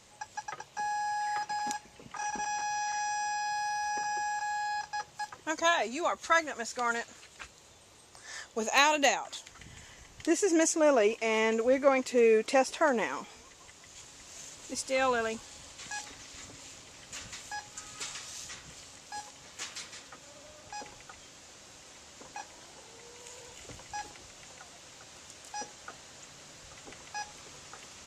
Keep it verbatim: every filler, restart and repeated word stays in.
Okay, you are pregnant, Miss Garnet. Without a doubt. This is Miss Lily, and we're going to test her now. Be still, Lily.